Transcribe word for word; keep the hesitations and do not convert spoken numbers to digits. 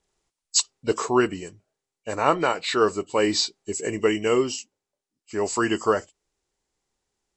the Caribbean. And I'm not sure of the place. If anybody knows, feel free to correct.